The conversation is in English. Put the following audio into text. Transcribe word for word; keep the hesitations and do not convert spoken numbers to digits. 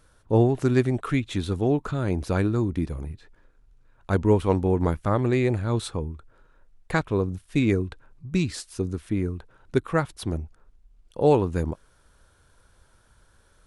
All the living creatures of all kinds I loaded on it. I brought on board my family and household, cattle of the field, beasts of the field, the craftsmen, all of them.